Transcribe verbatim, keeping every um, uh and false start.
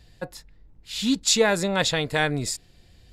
هیچی از این قشنگتر نیست.